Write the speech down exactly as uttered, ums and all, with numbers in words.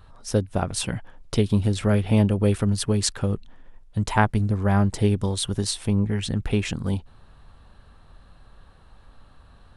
said Vavasor, taking his right hand away from his waistcoat and tapping the round tables with his fingers impatiently.